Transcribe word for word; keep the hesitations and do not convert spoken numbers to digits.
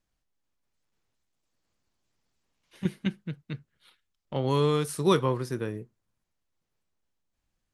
あ、おーすごいバブル世代で。